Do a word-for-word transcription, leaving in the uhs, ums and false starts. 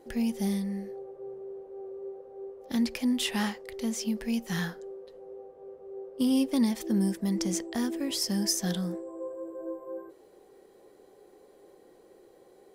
Breathe in and contract as you breathe out. Even if the movement is ever so subtle.